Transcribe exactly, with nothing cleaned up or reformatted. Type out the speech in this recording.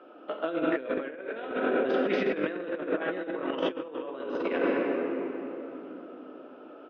en què aparega explícitament la campanya de promoció del valencià.